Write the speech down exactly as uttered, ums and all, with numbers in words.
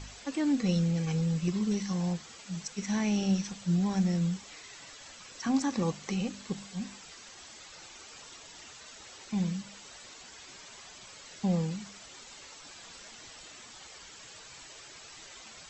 파견돼 있는 아니면 미국에서 지사에서 근무하는 상사들 어때? 보통? 응. 어.